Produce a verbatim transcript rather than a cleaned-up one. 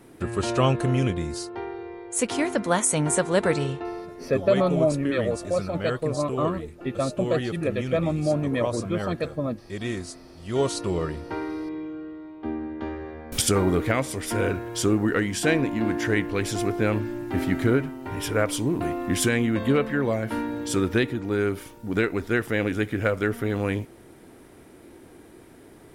For strong communities. Secure the blessings of liberty. Cet amendement numéro trois cent quatre-vingt-un est incompatible avec l'amendement numéro deux cent quatre-vingt-dix. It is your story. So the counselor said, so are you saying that you would trade places with them if you could? And he said, absolutely. You're saying you would give up your life so that they could live with their, with their families, they could have their family.